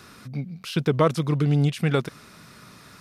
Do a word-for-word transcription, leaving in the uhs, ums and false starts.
szyte bardzo grubymi nićmi, dlatego